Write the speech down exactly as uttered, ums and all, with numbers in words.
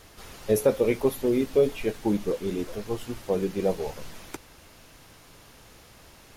È stato ricostruito il circuito elettrico sul foglio di lavoro.